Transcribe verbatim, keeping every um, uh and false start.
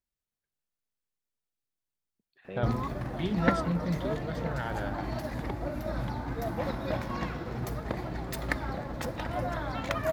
طب فاهمني؟ في ناس ممكن تقول مثلا على